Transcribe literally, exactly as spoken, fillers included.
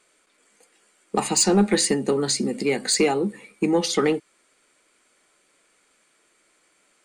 La façana presenta una simetria axial i mostra una